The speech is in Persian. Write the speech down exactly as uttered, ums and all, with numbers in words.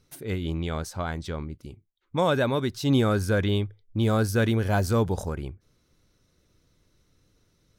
این نیازها انجام میدیم. ما آدما به چی نیاز داریم؟ نیاز داریم غذا بخوریم.